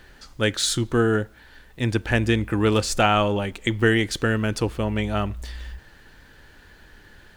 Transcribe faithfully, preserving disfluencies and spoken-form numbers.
like super independent guerrilla style, like a very experimental filming. Um,